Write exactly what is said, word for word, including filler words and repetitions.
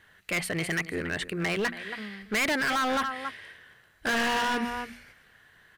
keissä, niin se näkyy myöskin meillä, meidän alalla. Öö,